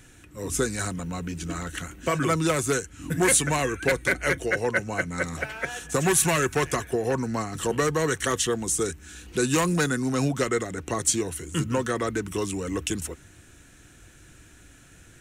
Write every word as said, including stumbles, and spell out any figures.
Oh, send your hand, my big Naka. Let me just say, most smart reporter, echo Honoma. The most smart reporter, call Honoma, Cobeba, catch them, say the young men and women who gathered at the party office did not gather there because we were looking for.